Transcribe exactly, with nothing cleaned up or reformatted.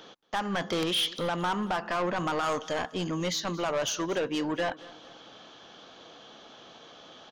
Tanmateix, l'amant va caure malalta i només semblava sobreviure